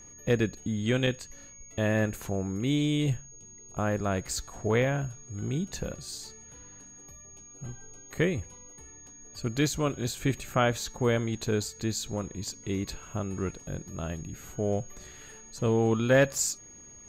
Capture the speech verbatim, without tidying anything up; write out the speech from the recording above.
edit unit. And for me, I like square meters. Okay. So this one is fifty-five square meters. This one is eight hundred ninety-four. So let's